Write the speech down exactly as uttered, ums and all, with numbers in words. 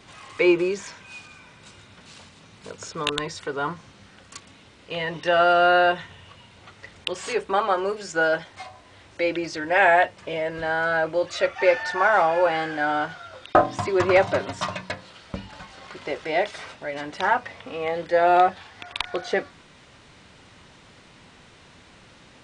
babies. That smell nice for them. And uh, we'll see if Mama moves the babies or not, and uh, we'll check back tomorrow and uh, see what happens. Put that back right on top, and uh, we'll check